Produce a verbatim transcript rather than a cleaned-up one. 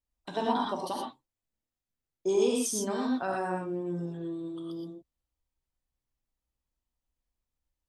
vraiment important. Et sinon, hem